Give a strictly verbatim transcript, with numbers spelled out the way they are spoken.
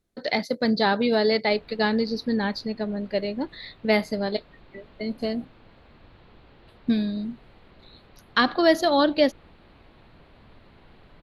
तो ऐसे पंजाबी वाले टाइप के गाने जिसमें नाचने का मन करेगा, वैसे वाले करते हैं फिर। हम्म। आपको वैसे और कैसे?